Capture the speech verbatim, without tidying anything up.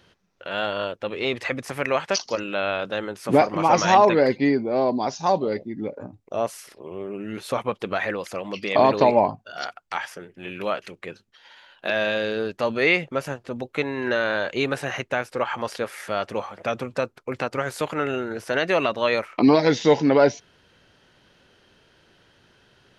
آه طب ايه، بتحب تسافر لوحدك ولا دايما السفر لا مع مثلا مع اصحابي عيلتك؟ اكيد، اه مع اصحابي اكيد، لا. اه ف- الصحبة بتبقى حلوة صراحة، هما اه بيعملوا ايه طبعا. آه، احسن للوقت وكده. آه طب ايه مثلا، طب ممكن آه ايه مثلا حتة عايز تروح مصيف آه، تروح انت قلت قلت هتروح السخنة السنة دي ولا هتغير؟ نروح السخنة بقى.